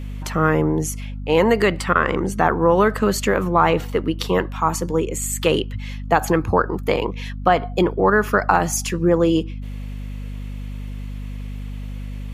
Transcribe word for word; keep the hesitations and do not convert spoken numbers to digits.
times and the good times, that roller coaster of life that we can't possibly escape. That's an important thing. But in order for us to really